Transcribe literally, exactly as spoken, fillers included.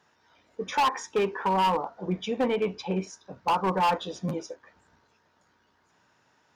The tracks gave Kerala a rejuvenated taste of Baburaj's music.